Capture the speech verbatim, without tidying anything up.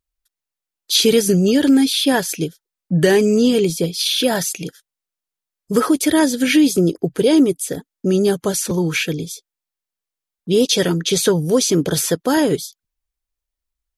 Чрезмерно счастлив, да нельзя счастлив. Вы хоть раз в жизни, упрямиться, меня послушались. Вечером часов восемь просыпаюсь.